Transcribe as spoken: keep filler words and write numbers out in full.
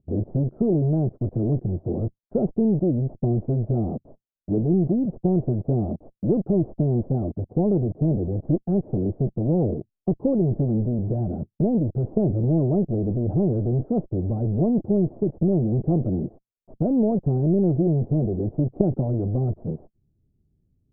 If you truly match what you're looking for, trust Indeed Sponsored Jobs. With Indeed Sponsored Jobs, your post stands out to quality candidates who actually fit the role. According to Indeed data, ninety percent are more likely to be hired and trusted by one point six million companies. Spend more time interviewing candidates who check all your boxes.